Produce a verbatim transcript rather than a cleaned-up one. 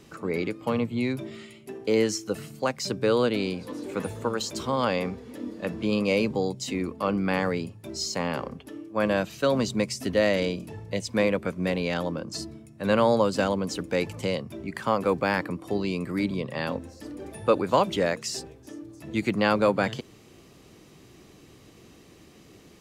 creative point of view is the flexibility for the first time of being able to unmarry sound. When a film is mixed today, it's made up of many elements, and then all those elements are baked in. You can't go back and pull the ingredient out. But with objects, you could now go back in